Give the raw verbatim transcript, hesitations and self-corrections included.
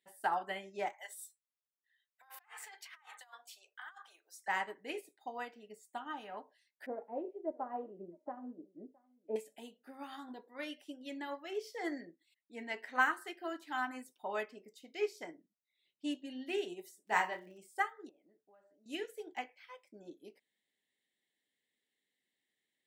thousand years. Professor Cai Zongqi argues that this poetic style, created by Li Zangyin, is a groundbreaking innovation in the classical Chinese poetic tradition. He believes that Li Zangyin was using a technique